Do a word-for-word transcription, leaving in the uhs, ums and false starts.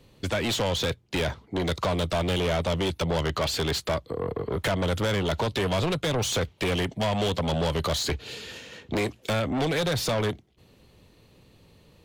sitä isoa settiä, niin että kannetaan neljää tai viittä muovikassillista äh, kämmenet verillä kotiin, vaan semmoinen perussetti, eli vaan muutama muovikassi. Niin äh, mun edessä oli